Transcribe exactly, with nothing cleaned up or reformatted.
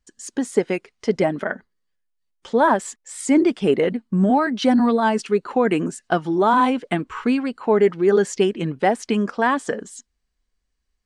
specific to Denver, plus syndicated, more generalized recordings of live and pre-recorded real estate investing classes.